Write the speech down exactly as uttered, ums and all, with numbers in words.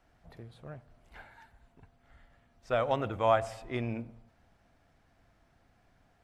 Two, sorry. So on the device, in